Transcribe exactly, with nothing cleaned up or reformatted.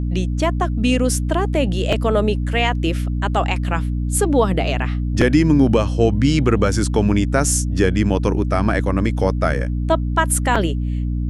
dicetak biru strategi ekonomi kreatif atau ekraf sebuah daerah. Jadi mengubah hobi berbasis komunitas jadi motor utama ekonomi kota ya? Tepat sekali.